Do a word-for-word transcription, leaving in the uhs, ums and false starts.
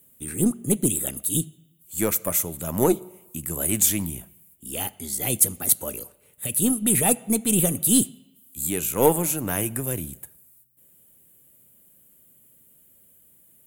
Бежим на перегонки. Еж пошел домой и говорит жене: я с зайцем поспорил. Хотим бежать на перегонки. Ежова жена и говорит: